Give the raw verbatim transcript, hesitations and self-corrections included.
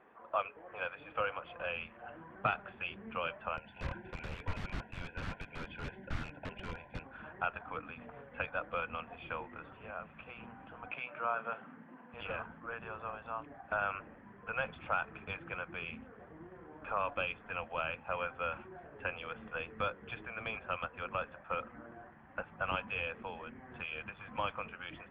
Um, you know, this is very much a backseat drive time here for me. You as a bit militarist, and I'm sure he can adequately take that burden on his shoulders. Yeah, I'm keen. I'm a keen driver. You know, yeah, radio's always on. Um, the next track is going to be car-based in a way, however tenuously. But just in the meantime, Matthew, I'd like to put a, an idea forward to you. This is my contribution